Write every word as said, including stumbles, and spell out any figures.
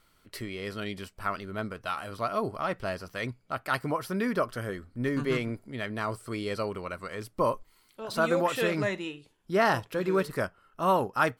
two years and only just apparently remembered that. I was like, oh, iPlayer's a thing. Like, I can watch the new Doctor Who. New mm-hmm. being, you know, now three years old or whatever it is. But, oh, so I've been watching... lady. Yeah, Jodie Whittaker. Oh, I